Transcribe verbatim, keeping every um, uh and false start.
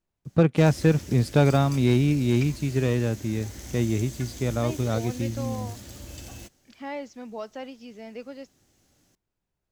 पर क्या सिर्फ इंस्टाग्राम यही यही चीज़ रह जाती है? क्या यही चीज़ के अलावा नहीं, कोई आगे फोन में चीज़ तो नहीं है? है, इसमें बहुत सारी चीजें हैं, देखो जैसे